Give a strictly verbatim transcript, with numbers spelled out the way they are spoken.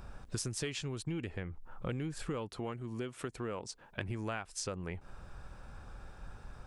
The sensation was new to him, a new thrill to one who lived for thrills, and he laughed suddenly.